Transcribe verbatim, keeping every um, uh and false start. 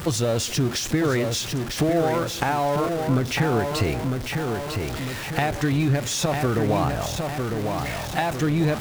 calls us to experience for our maturity. After you have suffered a while, after you have